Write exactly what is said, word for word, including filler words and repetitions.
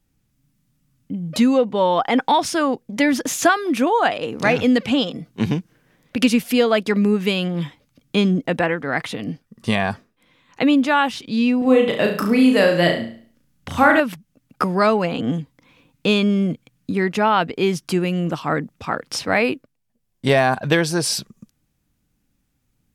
doable. And also, there's some joy, right, yeah. in the pain. Mm-hmm. Because you feel like you're moving in a better direction. Yeah. I mean, Josh, you would agree, though, that part of growing in your job is doing the hard parts, right? Yeah. There's this